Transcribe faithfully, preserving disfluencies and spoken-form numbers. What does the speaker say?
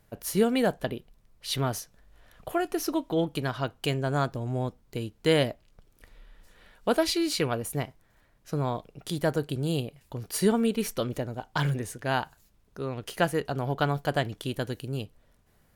強みだったりします。これってすごく大きな発見だなと思っていて、私自身はですね、その聞いた時にこの強みリストみたいなのがあるんですが、この聞かせあの他の方に聞いた時に、